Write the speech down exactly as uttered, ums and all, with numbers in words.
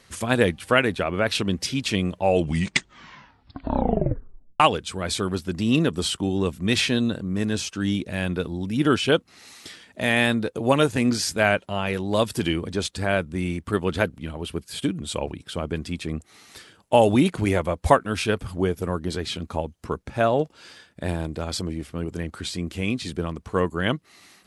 Friday, Friday job. I've actually been teaching all week. College, where I serve as the dean of the School of Mission, Ministry, and Leadership. And one of the things that I love to do, I just had the privilege, had you know, I was with students all week, so I've been teaching all week. We have a partnership with an organization called Propel, and uh, some of you are familiar with the name Christine Kane. She's been on the program.